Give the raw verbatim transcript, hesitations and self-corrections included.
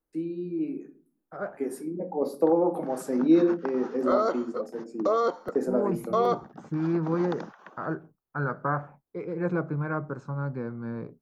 sí, ah, que sí me costó como seguir eh, es One Piece, no sé si, si se la ha Uy, visto. sí, sí, voy a, a la par. E- Eres la primera persona que me